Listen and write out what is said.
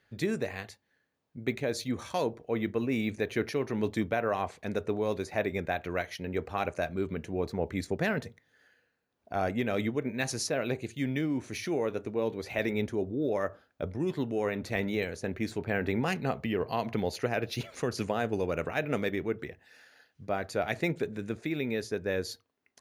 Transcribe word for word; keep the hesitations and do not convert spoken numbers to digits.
do that because you hope or you believe that your children will do better off and that the world is heading in that direction and you're part of that movement towards more peaceful parenting. Uh, you know, you wouldn't necessarily, like if you knew for sure that the world was heading into a war, a brutal war in ten years, then peaceful parenting might not be your optimal strategy for survival or whatever. I don't know, maybe it would be. But uh, I think that the, the feeling is that there's